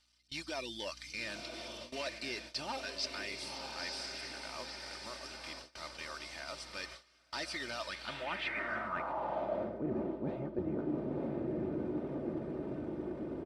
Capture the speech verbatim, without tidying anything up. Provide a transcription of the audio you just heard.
you got to look. And what it does, I, I figured out, other people probably already have, but I figured out, like, I'm watching it and I'm like, wait a minute, what happened here?